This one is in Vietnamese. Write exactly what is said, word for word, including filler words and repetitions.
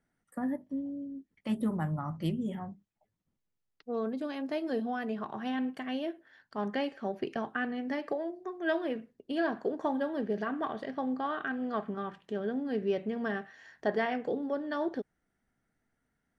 Có thích cây chua mặn ngọt kiểu gì không? Ừ, nói chung em thấy người Hoa thì họ hay ăn cay á, còn cái khẩu vị họ ăn em thấy cũng cũng giống người, ý là cũng không giống người Việt lắm, họ sẽ không có ăn ngọt ngọt kiểu giống người Việt, nhưng mà thật ra em cũng muốn nấu thử.